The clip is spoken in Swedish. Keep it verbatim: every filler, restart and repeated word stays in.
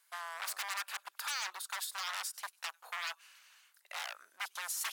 Ska man ha kapital, då ska du snarast titta på eh, vilken sektor